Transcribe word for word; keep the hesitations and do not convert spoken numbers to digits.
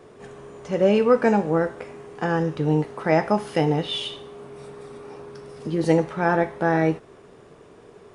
Today we're going to work on doing a crackle finish using a product by